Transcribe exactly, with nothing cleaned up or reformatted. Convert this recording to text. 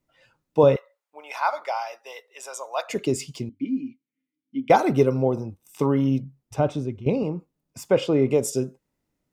But when you have a guy that is as electric as he can be, you got to get him more than three touches a game, especially against a